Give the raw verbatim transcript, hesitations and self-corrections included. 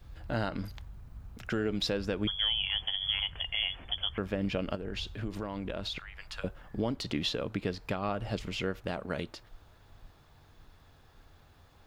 Um, Grudem says that we revenge on others who've wronged us, or even to want to do so, because God has reserved that right.